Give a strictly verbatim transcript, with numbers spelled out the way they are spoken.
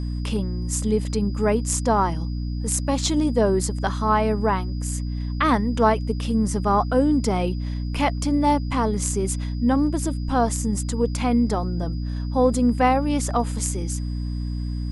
Kings lived in great style, especially those of the higher ranks, and, like the kings of our own day, kept in their palaces numbers of persons to attend on them, holding various offices.